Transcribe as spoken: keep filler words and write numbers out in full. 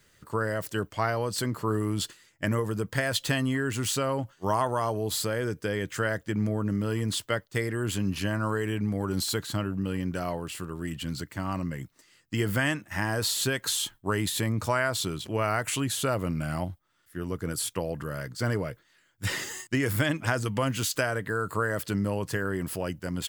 craft, their pilots and crews. And over the past ten years or so, RAHRAH will say that they attracted more than a million spectators and generated more than six hundred million dollars for the region's economy. The event has six racing classes. Well, actually seven now, if you're looking at stall drags. Anyway, the event has a bunch of static aircraft and military and flight demonstrations.